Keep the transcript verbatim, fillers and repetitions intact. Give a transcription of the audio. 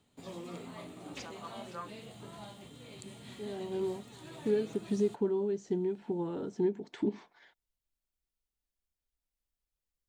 Ça vraiment bien. Ouais, vraiment. Puis même, c'est plus écolo et c'est mieux pour, euh, c'est mieux pour tout.